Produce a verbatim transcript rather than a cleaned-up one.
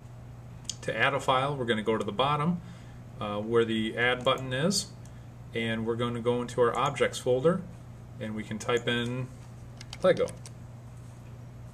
To add a file, we're going to go to the bottom uh, where the Add button is, and we're going to go into our Objects folder, and we can type in Lego.